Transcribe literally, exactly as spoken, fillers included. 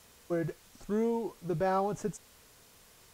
would, through the balance it's